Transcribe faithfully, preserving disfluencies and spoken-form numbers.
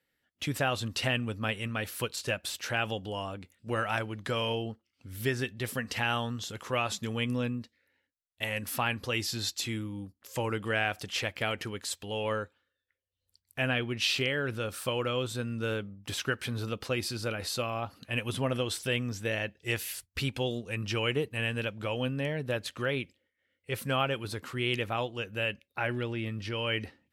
two thousand ten with my In My Footsteps travel blog, where I would go visit different towns across New England and find places to photograph, to check out, to explore. And I would share the photos and the descriptions of the places that I saw. And it was one of those things that if people enjoyed it and ended up going there, that's great. If not, it was a creative outlet that I really enjoyed